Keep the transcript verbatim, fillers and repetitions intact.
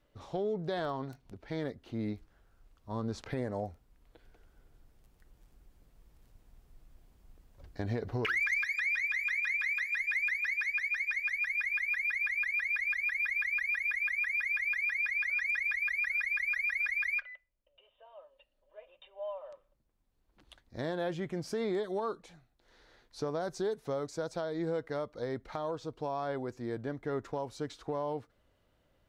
Hold down the panic key on this panel and hit push. Disarmed, ready to arm. And as you can see, it worked. So that's it, folks. That's how you hook up a power supply with the Ademco twelve six twelve.